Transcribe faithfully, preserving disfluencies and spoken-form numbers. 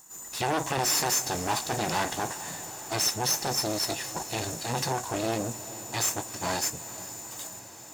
Jennifer's System machte den Eindruck, als müsste sie sich vor ihren älteren Kollegen erst noch beweisen.